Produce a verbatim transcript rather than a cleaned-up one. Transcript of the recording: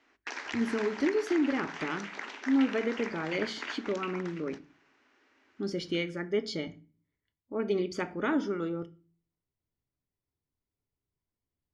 Însă, uitându-se în dreapta, nu-l vede pe Galeș și pe oamenii lui. Nu se știe exact de ce. Ori din lipsa curajului, ori